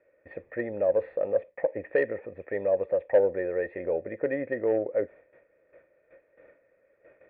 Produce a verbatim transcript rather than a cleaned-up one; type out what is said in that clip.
Supreme Novice, and that's pro he's favourite for the Supreme Novice. That's probably the race he'll go, but he could easily go out